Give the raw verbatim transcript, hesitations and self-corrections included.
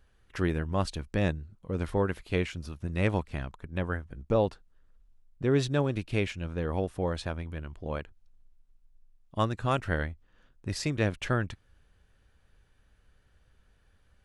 Victory there must have been, or the fortifications of the naval camp could never have been built. There is no indication of their whole force having been employed. On the contrary, they seem to have turned to